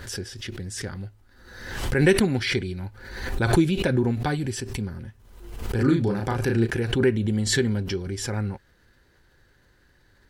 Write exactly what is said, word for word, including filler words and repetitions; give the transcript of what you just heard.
se ci pensiamo. Prendete un moscerino, la cui vita dura un paio di settimane. Per lui buona parte delle creature di dimensioni maggiori saranno